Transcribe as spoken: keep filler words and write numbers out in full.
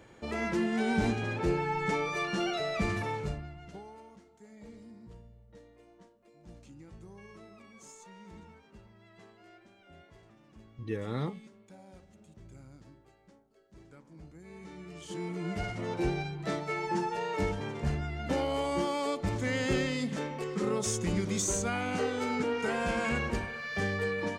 Ya. Botei rostinho de santa,